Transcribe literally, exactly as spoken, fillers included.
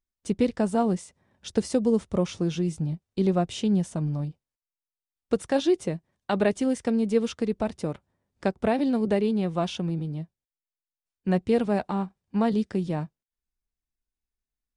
Теперь казалось, что все было в прошлой жизни или вообще не со мной. Подскажите, обратилась ко мне девушка-репортер, как правильно ударение в вашем имени? На первое «а» Малика я.